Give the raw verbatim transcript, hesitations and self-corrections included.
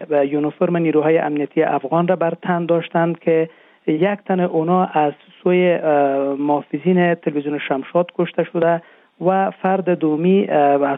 و یونیفرم نیروهای امنیتی افغان را بر تن داشتند که یک تن اونا از سوی محافظین تلویزیون شمشاد کشته شده و فرد دومی از